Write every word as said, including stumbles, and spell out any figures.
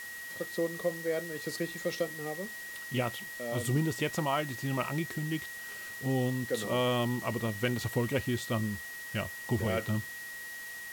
Fraktionen kommen werden, wenn ich das richtig verstanden habe. Ja, also ähm, zumindest jetzt einmal, die sind mal angekündigt. Und genau. ähm, aber da, wenn das erfolgreich ist, dann ja, go for it. Ne?